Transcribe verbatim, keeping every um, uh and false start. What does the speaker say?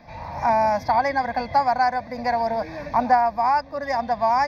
ஸ்டாலின் அவர்கள் தான் வர்றாரு அப்படிங்கிற ஒரு அந்த வாக்குறுதி அந்த வா